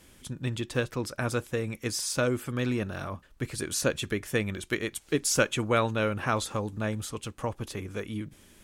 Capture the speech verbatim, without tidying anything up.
Ninja Turtles as a thing is so familiar now because it was such a big thing and it's it's it's such a well-known household name sort of property that you